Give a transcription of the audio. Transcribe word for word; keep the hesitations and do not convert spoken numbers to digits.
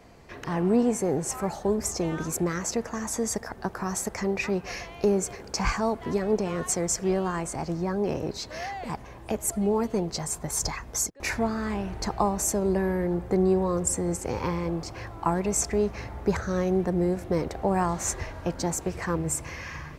Uh, reasons for hosting these master classes ac across the country is to help young dancers realize at a young age that it's more than just the steps. Try to also learn the nuances and artistry behind the movement, or else it just becomes